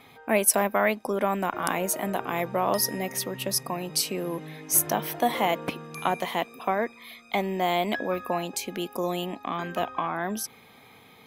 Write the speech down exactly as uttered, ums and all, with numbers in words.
Alright, so I've already glued on the eyes and the eyebrows. Next we're just going to stuff the head, uh, the head part, and then we're going to be gluing on the arms.